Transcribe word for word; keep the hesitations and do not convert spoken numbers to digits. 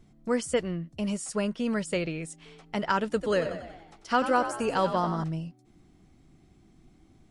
We're sittin' in his swanky Mercedes, and out of the blue, Tao drops the L-bomb on me.